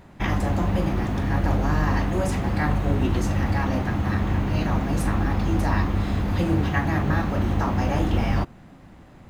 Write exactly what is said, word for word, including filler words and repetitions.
อาจจะต้องเป็นอย่างนั้นนะคะแต่ว่าด้วยสถานการณ์โควิดหรือสถานการณ์อะไรต่างๆทำให้เราไม่สามารถที่จะพยุงพนักงานมากกว่านี้ต่อไปได้อีกแล้ว